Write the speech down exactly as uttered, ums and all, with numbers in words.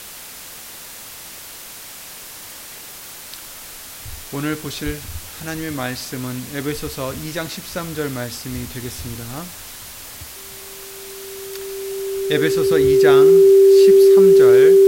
오늘 보실 하나님의 말씀은 에베소서 이 장 십삼 절 말씀이 되겠습니다. 에베소서 이 장 십삼 절